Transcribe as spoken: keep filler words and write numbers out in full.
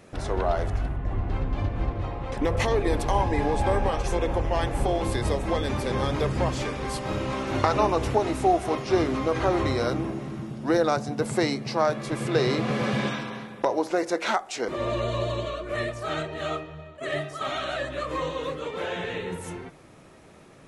arrived. Napoleon's army was no match for the combined forces of Wellington and the Prussians. And on the twenty-fourth of June, Napoleon, realising defeat, tried to flee, but was later captured. Oh, Britannia, Britannia, rule the waves.